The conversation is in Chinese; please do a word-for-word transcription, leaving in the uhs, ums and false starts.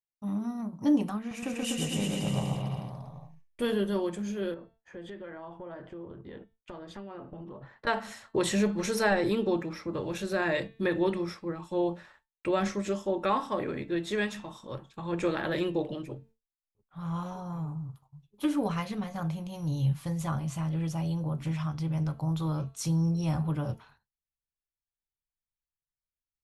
嗯，那你当时是学这个的吗？对对对，我就是学这个，然后后来就也找了相关的工作。但我其实不是在英国读书的，我是在美国读书，然后读完书之后刚好有一个机缘巧合，然后就来了英国工作。哦，就是我还是蛮想听听你分享一下，就是在英国职场这边的工作经验，或者